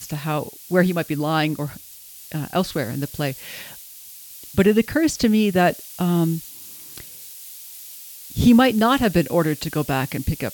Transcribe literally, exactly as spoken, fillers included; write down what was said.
to how where he might be lying or uh, elsewhere in the play. But it occurs to me that um, he might not have been ordered to go back and pick up